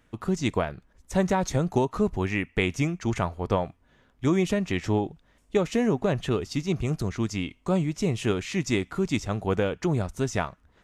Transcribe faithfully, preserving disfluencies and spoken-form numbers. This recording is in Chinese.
科技馆参加全国科普日北京主场活动。刘云山指出，要深入贯彻习近平总书记关于建设世界科技强国的重要思想，